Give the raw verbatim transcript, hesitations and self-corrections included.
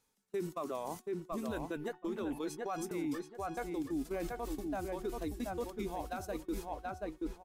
Thêm vào đó, thêm vào những đó, lần gần nhất đối đầu với Swansea, các cầu thủ Brentford cũng đang có được thành tích tốt khi họ đã giành được họ đã giành được